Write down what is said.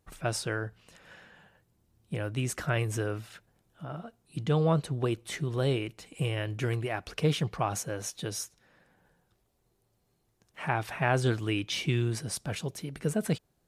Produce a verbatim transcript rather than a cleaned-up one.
professor. You know, these kinds of, uh, you don't want to wait too late and during the application process just haphazardly choose a specialty, because that's a